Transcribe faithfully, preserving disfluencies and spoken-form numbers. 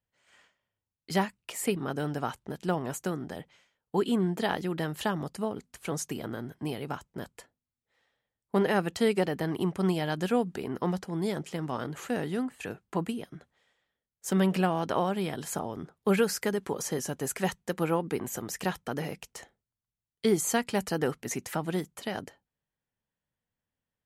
Jack simmade under vattnet långa stunder och Indra gjorde en framåtvolt från stenen ner i vattnet. Hon övertygade den imponerade Robin om att hon egentligen var en sjöjungfru på ben. Som en glad Ariel, sa hon, och ruskade på sig så att det skvätte på Robin som skrattade högt. Isa klättrade upp i sitt favoritträd.